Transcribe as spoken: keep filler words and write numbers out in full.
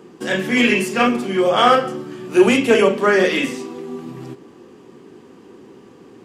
and feelings come to your heart, the weaker your prayer is.